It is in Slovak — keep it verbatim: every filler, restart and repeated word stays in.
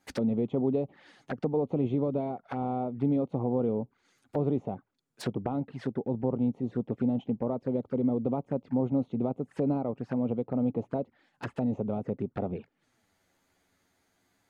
kto nevie, čo bude. Tak to bolo celý život a, a vždy mi oco hovoril, pozri sa, sú tu banky, sú tu odborníci, sú tu finanční poradcovia, ktorí majú dvadsať možností, dvadsať scenárov, čo sa môže v ekonomike stať a stane sa dvadsiaty prvý